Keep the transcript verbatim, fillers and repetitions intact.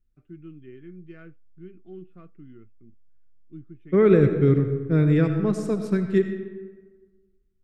uyudun diyelim. Diğer gün on saat uyuyorsun. Uyku şekli. Öyle yapıyorum. Yani yapmazsam sanki